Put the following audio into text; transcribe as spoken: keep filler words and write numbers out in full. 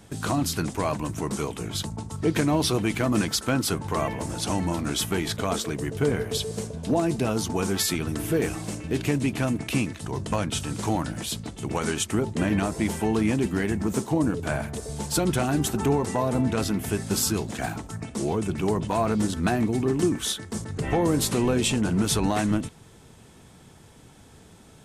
a constant problem for builders. It can also become an expensive problem as homeowners face costly repairs. Why does weather sealing fail? It can become kinked or bunched in corners. The weather strip may not be fully integrated with the corner pad. Sometimes the door bottom doesn't fit the sill cap, or the door bottom is mangled or loose. Poor installation and misalignment